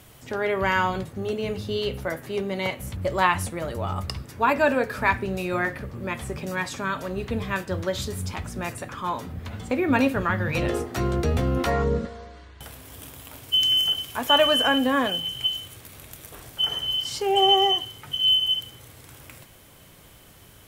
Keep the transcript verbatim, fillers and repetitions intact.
Stir it around, medium heat for a few minutes. It lasts really well. Why go to a crappy New York Mexican restaurant when you can have delicious Tex-Mex at home? Save your money for margaritas. I thought it was undone. Shit.